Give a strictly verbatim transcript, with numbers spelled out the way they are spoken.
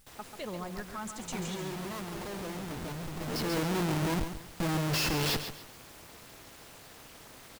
A fiddle on your constitution.